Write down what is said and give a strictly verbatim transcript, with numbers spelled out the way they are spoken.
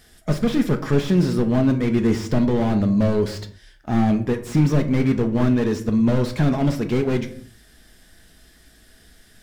especially for Christians, is the one that maybe they stumble on the most. Um, that seems like maybe the one that is the most, kind of almost the gateway